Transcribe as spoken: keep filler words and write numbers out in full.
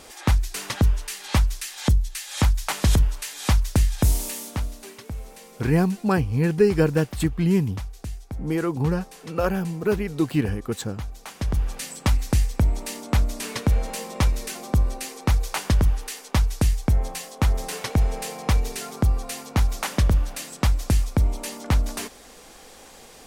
र्याम्पमा हिँड्दै गर्दा चिप्लिएँ नि। मेरो घुँडा नराम्ररी दुखिरहेको छ।